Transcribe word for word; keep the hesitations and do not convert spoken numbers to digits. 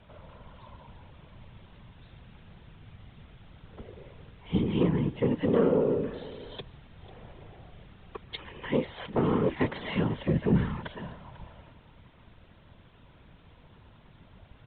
Inhaling through the nose. A nice long exhale through the mouth.